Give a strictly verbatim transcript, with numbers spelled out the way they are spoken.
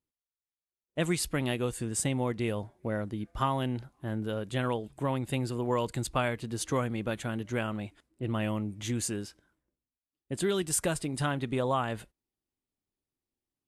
Every spring I go through the same ordeal where the pollen and the general growing things of the world conspire to destroy me by trying to drown me in my own juices. It's a really disgusting time to be alive.